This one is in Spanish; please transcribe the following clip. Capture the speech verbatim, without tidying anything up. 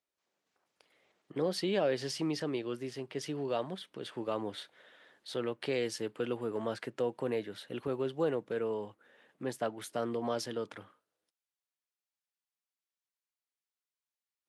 No, sí, a veces sí mis amigos dicen que si jugamos, pues jugamos. Solo que ese pues lo juego más que todo con ellos. El juego es bueno, pero me está gustando más el otro.